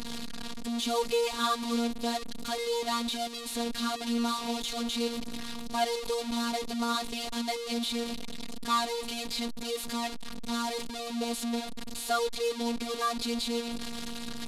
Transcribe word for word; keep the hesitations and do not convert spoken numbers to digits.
જોકે આ મુહૂર્ત અન્ય રાજ્યોની સરખામણીમાં ઓછો છે, પરંતુ ભારતમાં તે અનન્ય છે, કારણ કે છત્તીસગઢ ભારતનું દસમું સૌથી મોટું રાજ્ય છે.